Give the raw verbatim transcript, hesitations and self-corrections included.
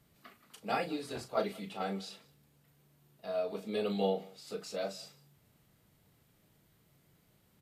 Now, I used this quite a few times uh, with minimal success.